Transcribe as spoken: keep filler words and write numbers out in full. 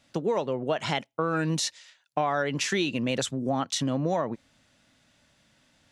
the world, or what had earned our intrigue and made us want to know more.